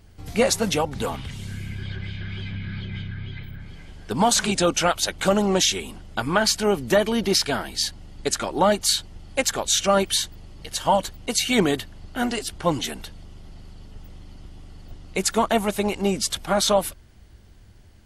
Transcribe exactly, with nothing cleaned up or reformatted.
gets the job done. The mosquito trap's a cunning machine, a master of deadly disguise. It's got lights, it's got stripes, it's hot, it's humid, and it's pungent. It's got everything it needs to pass off